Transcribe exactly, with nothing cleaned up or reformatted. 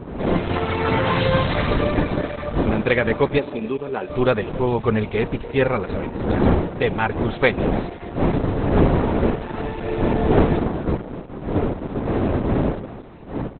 Una entrega de copias sin duda a la altura del juego con el que Epic cierra las aventuras de Marcus Phoenix.